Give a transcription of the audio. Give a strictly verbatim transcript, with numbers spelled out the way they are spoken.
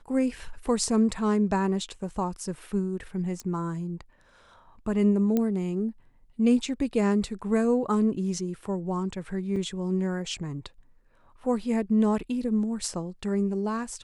Grief for some time banished the thoughts of food from his mind, but in the morning nature began to grow uneasy for want of her usual nourishment, for he had not eaten a morsel during the last